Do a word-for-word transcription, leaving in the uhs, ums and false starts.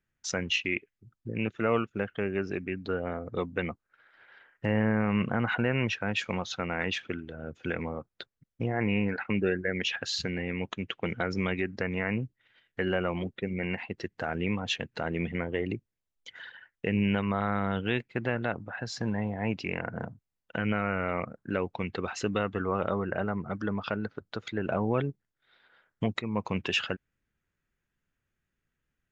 أحسن شيء، لأن في الأول وفي الآخر الرزق بيد ربنا. أم، أنا حاليا مش عايش في مصر، أنا عايش في, ال- في الإمارات. يعني الحمد لله مش حاسس إن هي ممكن تكون أزمة جدا يعني، إلا لو ممكن من ناحية التعليم عشان التعليم هنا غالي. إنما غير كده لأ، بحس إن هي عادي يعني. أنا لو كنت بحسبها بالورقة والقلم قبل ما أخلف الطفل الأول، ممكن ما كنتش